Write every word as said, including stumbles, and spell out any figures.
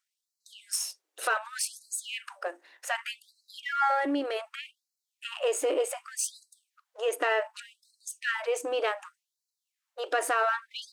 famosos de esa época. O sea, tengo grabado en mi mente eh, ese, ese concierto y estaba yo y mis padres mirando y pasaban